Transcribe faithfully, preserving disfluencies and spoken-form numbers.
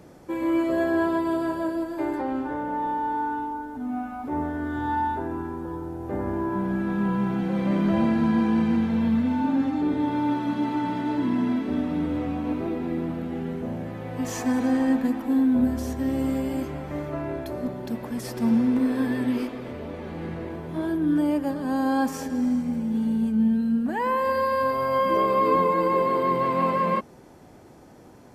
E sarebbe come se tutto questo mare annegasse in me.